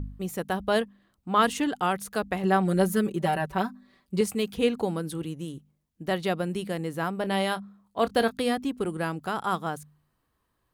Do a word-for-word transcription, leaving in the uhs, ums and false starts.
می سطح پر martial arts کا پہلا منظم ادارہ تھا جس نے کھیل کو منظوری دی، درجہ بندی کا نظام بنایا اور ترقیاتی پروگرام کا آغاز